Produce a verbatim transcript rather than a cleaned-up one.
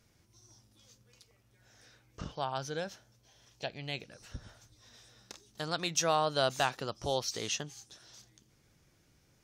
Positive. Got your negative. And let me draw the back of the pole station.